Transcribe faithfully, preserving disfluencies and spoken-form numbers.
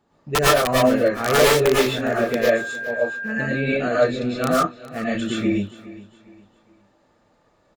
They have earned a high elevation habitats of Andean Argentina and Chile.